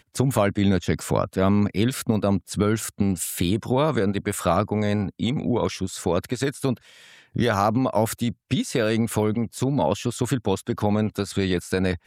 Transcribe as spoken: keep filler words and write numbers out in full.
Zum Fall Pilnacek fort. Am elften und am zwölften Februar werden die Befragungen im U-Ausschuss fortgesetzt und wir haben auf die bisherigen Folgen zum Ausschuss so viel Post bekommen, dass wir jetzt eine